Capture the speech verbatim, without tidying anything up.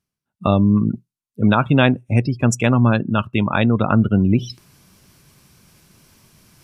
Ähm, im Nachhinein hätte ich ganz gerne noch mal nach dem einen oder anderen Licht